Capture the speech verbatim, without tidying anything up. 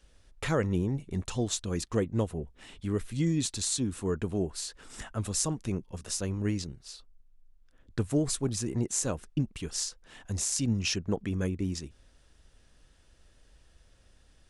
Karenin, in Tolstoy's great novel, he refused to sue for a divorce, and for something of the same reasons. Divorce was in itself impious, and sin should not be made easy.